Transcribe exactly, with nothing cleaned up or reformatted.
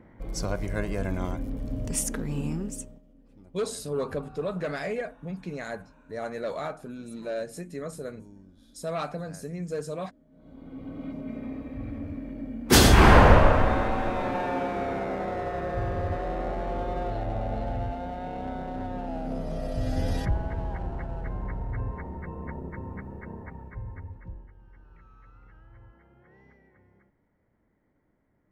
So have you heard it yet or not? The screams. بص هو كبطولات جماعية ممكن يعدي، يعني لو قعد في السيتي مثلا سبع ثمان سنين زي صلاح.